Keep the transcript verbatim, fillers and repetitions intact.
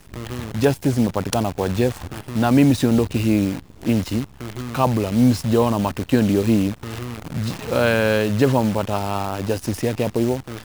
Mm-hmm. Justice imepatikana kwa Jeff. Mm-hmm. Na mimi siondoki hii inchi. Mm-hmm. Kabla mimi sijaona matukio ndio hii. Mm-hmm. Uh, Jeff amepata justice yake hapo hivyo. Mm-hmm.